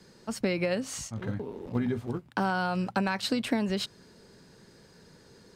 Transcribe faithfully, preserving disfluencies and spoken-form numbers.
Las Vegas. Okay. Ooh. What do you do for work? Um, I'm actually transitioning